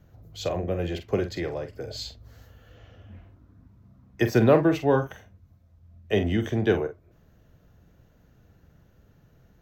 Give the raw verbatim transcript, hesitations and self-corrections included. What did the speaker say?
So I'm going to just put it to you like this. If the numbers work and you can do it,